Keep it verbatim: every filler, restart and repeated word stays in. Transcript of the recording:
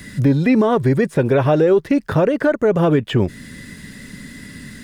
દિલ્હીમાં વિવિધ સંગ્રહાલયોથી ખરેખર પ્રભાવિત છું.